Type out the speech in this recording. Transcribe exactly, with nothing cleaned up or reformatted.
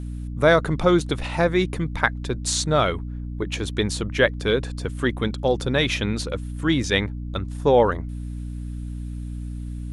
They are composed of heavy, compacted snow, which has been subjected to frequent alternations of freezing and thawing.